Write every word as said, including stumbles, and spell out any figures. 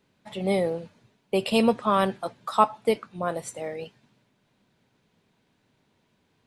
One afternoon, they came upon a Coptic monastery.